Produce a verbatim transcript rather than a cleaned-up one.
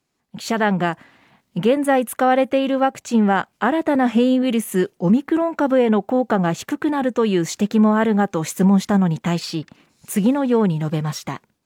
記者団が現在使われているワクチンは新たな変異ウイルスオミクロン株への効果が低くなるという指摘もあるがと質問したのに対し、次のように述べました。